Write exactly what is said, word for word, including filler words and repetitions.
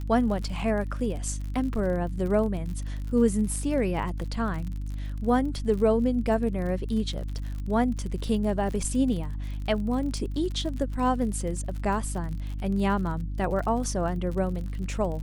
One went to Heraclius, emperor of the Romans, who was in Syria at the time, one to the Roman governor of Egypt, one to the king of Abyssinia, and one to each of the provinces of Ghassan and Yamam that were also under Roman control.